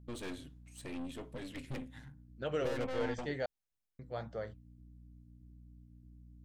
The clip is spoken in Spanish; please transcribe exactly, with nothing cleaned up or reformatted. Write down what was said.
Entonces se hizo pues bien. No, pero lo peor es que, digamos, en cuanto a